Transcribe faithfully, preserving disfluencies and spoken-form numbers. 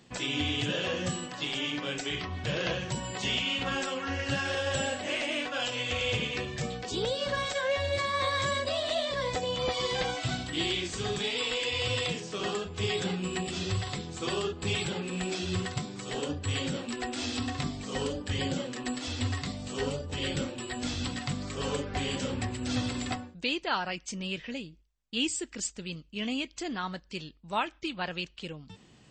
தீர ஜீவன் விட்ட ஜீவனுள்ள தேவனே, ஜீவனுள்ள தேவனே, இயேசுவே ஸ்தோத்திரம் ஸ்தோத்திரம் ஸ்தோத்திரம் ஸ்தோத்திரம் ஸ்தோத்திரம் ஸ்தோத்திரம். வேத ஆராய்ச்சி நேயர்களை இயேசு கிறிஸ்துவின் இணையற்ற நாமத்தில் வாழ்த்தி வரவேற்கிறோம்.